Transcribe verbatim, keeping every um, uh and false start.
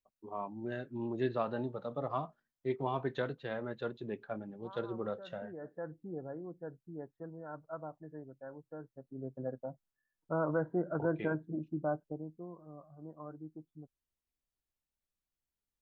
हाँ, मैं मुझे ज्यादा नहीं पता, पर हाँ एक वहां पे चर्च है, मैं चर्च देखा है मैंने, वो हाँ चर्च हाँ, वो बड़ा चर्च अच्छा है। ही है, चर्च ही है भाई, वो चर्च ही है एक्चुअल में। अब अब आपने सही बताया, वो चर्च है पीले कलर का। अ, वैसे अगर ओके। चर्च की बात करें तो अ, हमें और भी कुछ